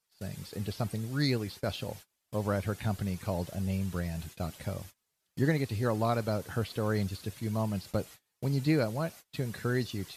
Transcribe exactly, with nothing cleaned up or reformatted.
things into something really special over at her company called a name brand dot co. You're going to get to hear a lot about her story in just a few moments, but when you do, I want to encourage you